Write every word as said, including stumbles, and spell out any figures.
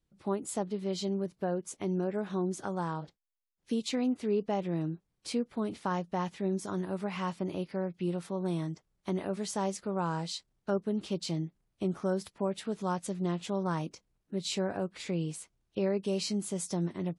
point subdivision with boats and motorhomes allowed. Featuring three bedroom, two point five bathrooms on over half an acre of beautiful land, an oversized garage, open kitchen, enclosed porch with lots of natural light, mature oak trees, irrigation system and a